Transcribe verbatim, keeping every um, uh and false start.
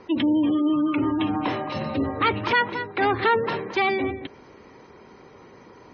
अच्छा तो हम चल